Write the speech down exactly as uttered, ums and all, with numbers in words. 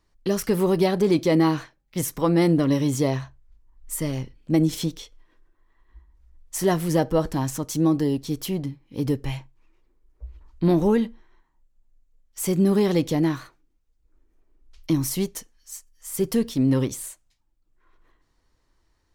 Lorsque vous regardez les canards qui se promènent dans les rizières, c'est magnifique. Cela vous apporte un sentiment de quiétude et de paix. Mon rôle, c'est de nourrir les canards. Et ensuite, c'est eux qui me nourrissent.